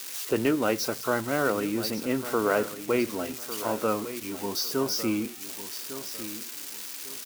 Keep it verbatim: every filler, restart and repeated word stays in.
The new lights are primarily using infrared wavelength, although you will still see